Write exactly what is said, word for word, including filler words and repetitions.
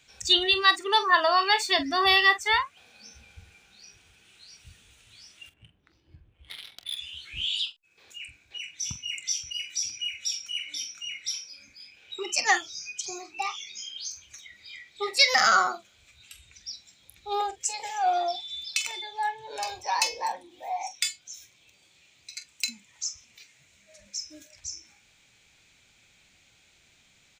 চিংড়ি মাছগুলো ভালোভাবে সেদ্ধ হয়ে গেছে।